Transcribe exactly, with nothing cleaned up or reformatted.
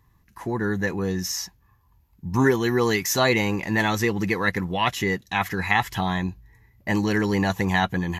quarter that was really, really exciting, and then I was able to get where I could watch it after halftime, and literally nothing happened in